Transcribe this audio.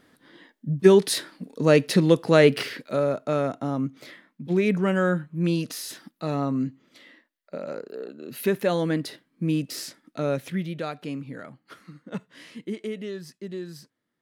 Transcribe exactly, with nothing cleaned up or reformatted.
built like to look like uh, uh, um, Blade Runner meets um, uh, Fifth Element meets uh, three D Dot Game Hero. it, it is it is